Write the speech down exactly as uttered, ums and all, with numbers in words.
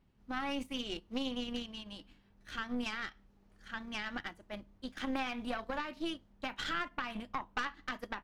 ไม่สินี่นี่นี่นี่นี่ครั้งเนี้ยครั้งเนี้ยมันอาจจะเป็นอีกคะแนนเดียวก็ได้ที่แกพลาดไปนึกออกปะอาจจะแบบ